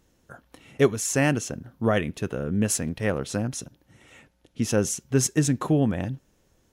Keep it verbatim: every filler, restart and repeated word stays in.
It was Sanderson writing to the missing Taylor Sampson. He says, "This isn't cool, man.